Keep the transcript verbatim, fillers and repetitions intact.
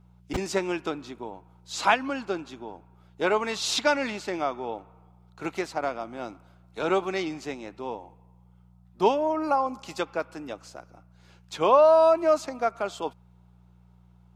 인생을 던지고 삶을 던지고 여러분의 시간을 희생하고 그렇게 살아가면 여러분의 인생에도 놀라운 기적 같은 역사가 전혀 생각할 수 없